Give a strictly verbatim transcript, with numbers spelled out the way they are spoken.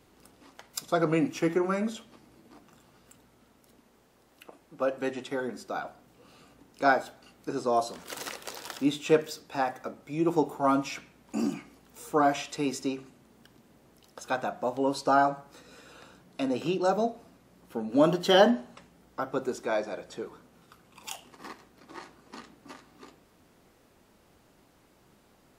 It's like I'm eating chicken wings, but vegetarian style. Guys, this is awesome. These chips pack a beautiful crunch, fresh, tasty. It's got that buffalo style. And the heat level, from one to ten, I put this guy's at a two.